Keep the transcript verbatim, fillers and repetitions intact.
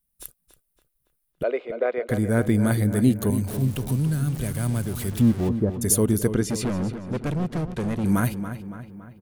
La legendaria calidad de imagen de Nikon, junto con una amplia gama de objetivos y accesorios de precisión, le permite obtener imagen